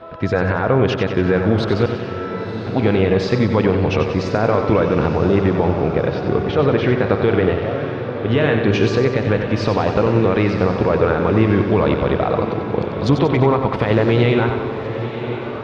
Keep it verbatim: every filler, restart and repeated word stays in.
tizenhárom és kétezer-húsz között ugyanilyen összegű vagyon mosott tisztára a tulajdonában lévő bankon keresztül. És azzal is vétett a törvények, hogy jelentős összegeket vett ki szabálytalanul a részben a tulajdonában lévő olajipari vállalatokból. Az utóbbi hónapok fejleményei